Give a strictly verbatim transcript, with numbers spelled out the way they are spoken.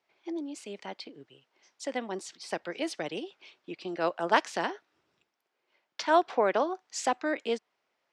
and then you save that to Ubi. So then once supper is ready, you can go, Alexa, tell Portal supper is